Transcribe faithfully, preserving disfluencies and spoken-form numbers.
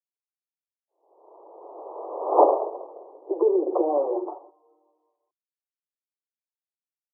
He didn't carry him.